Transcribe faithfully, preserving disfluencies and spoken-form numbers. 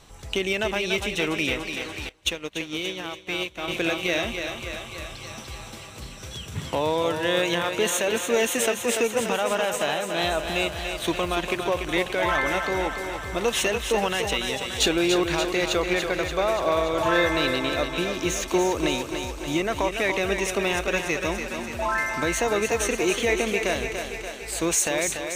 के लिए ना भाई ये चीज जरूरी है। चलो तो ये यहाँ पे काम पे लग गया है और यहाँ पे सेल्फ वैसे सब कुछ तो एकदम भरा भरा सा है। मैं अपने सुपरमार्केट को अपग्रेड कर रहा हूँ ना, तो मतलब सेल्फ तो होना चाहिए। चलो ये उठाते हैं चॉकलेट का डब्बा और नहीं नहीं नहीं अभी इसको नहीं, ये ना कॉफी आइटम है जिसको मैं यहाँ पर रख देता हूँ। भाई साहब अभी तक सिर्फ एक ही आइटम बिका है, सो सैड।